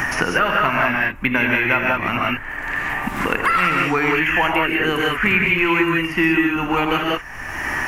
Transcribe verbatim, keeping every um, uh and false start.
So they'll come and be no moved up that one. But anyway, we just wanted to preview into the world of